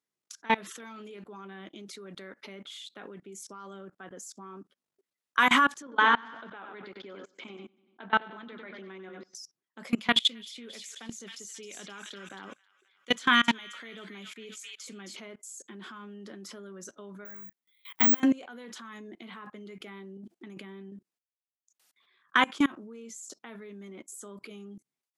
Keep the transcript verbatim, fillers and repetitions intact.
I've thrown the iguana into a dirt pitch that would be swallowed by the swamp. I have to laugh about ridiculous pain, about a blender breaking my nose, a concussion too expensive to see a doctor about. The time I cradled my feet to my pits and hummed until it was over. And then the other time it happened again and again. I can't waste every minute sulking,